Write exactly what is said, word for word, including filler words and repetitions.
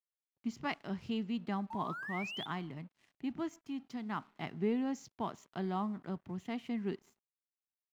Despite a heavy downpour across the island, people still turned up at various spots along a procession routes.